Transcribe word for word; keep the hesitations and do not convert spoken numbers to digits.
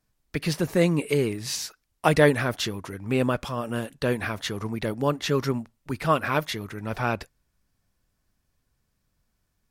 Because the thing is, I don't have children. Me and my partner don't have children. We don't want children. We can't have children. I've had